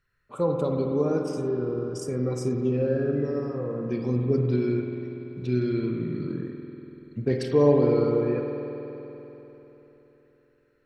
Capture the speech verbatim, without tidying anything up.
Après, en termes de boîtes, c'est euh, C M A C G M, euh, des grosses boîtes de, de, d'export. euh,